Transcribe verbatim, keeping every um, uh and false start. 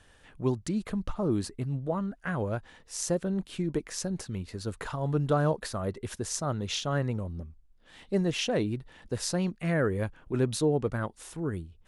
will decompose in one hour seven cubic centimetres of carbon dioxide if the sun is shining on them. In the shade, the same area will absorb about three,